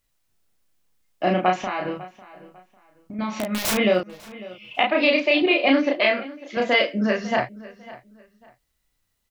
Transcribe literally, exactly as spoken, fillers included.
ano passado. Nossa, é maravilhoso. É porque ele sempre. Eu não sei, é- se você. Não sei se você